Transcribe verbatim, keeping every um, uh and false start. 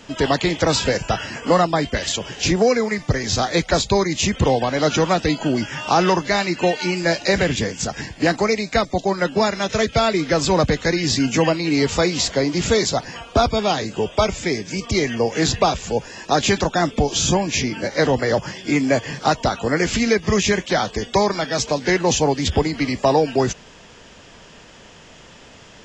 ma che in trasferta non ha mai perso. Ci vuole un'impresa e Castori ci prova nella giornata in cui ha l'organico in emergenza. Bianconeri in campo con Guarna tra i pali, Gazzola, Peccarisi, Giovannini e Faisca in difesa, Papavaico, Parfè, Vitiello e Sbaffo a centrocampo, Soncin e Romeo in attacco. Nelle file blu cerchiate torna Castaldello, sono disponibili Palombo e